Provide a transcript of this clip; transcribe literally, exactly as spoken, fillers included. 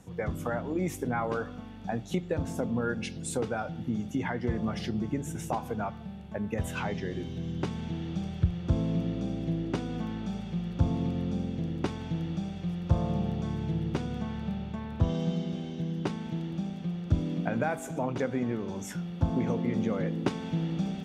them for at least an hour and keep them submerged so that the dehydrated mushroom begins to soften up and gets hydrated. And that's longevity noodles. We hope you enjoy it.